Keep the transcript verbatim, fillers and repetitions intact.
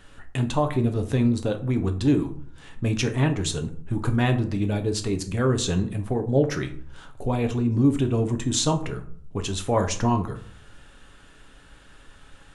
And talking of the things that we would do, Major Anderson, who commanded the United States garrison in Fort Moultrie, quietly moved it over to Sumter, which is far stronger.